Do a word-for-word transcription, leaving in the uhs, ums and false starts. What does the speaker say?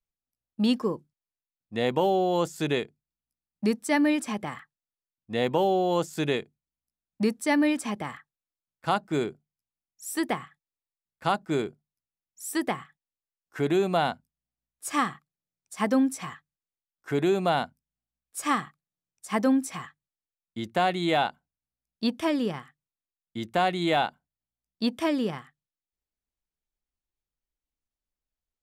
미국寝坊する 늦잠을 자다 寝坊する 늦잠을 자다 書く 쓰다 書く 쓰다 車 차, 자동차 車 차, 자동차 イタリア 이탈리아 イタリア 이탈리아